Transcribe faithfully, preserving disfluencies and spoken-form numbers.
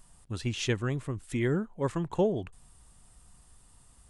Was he shivering from fear or from cold?